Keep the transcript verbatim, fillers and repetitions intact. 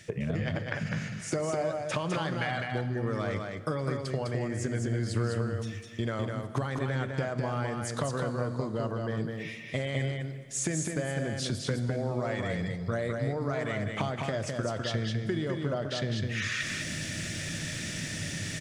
You know? Yeah. So, uh, Tom and Tom I and met, met when we were like, like early twenties in a newsroom, you know, you know grinding, grinding out deadlines, covering local government. government. And, and since, since then, it's just been more writing, right? right? More writing, podcast, podcast production, production, video production. production.